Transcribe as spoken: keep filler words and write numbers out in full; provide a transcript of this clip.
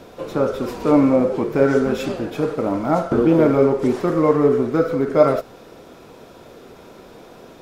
Ceea ce stă în puterele și priceperea mea, binele locuitorilor județului Caraș.